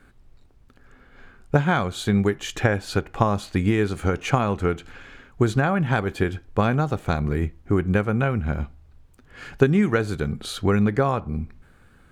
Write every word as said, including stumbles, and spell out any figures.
The house in which Tess had passed the years of her childhood was now inhabited by another family who had never known her. The new residents were in the garden.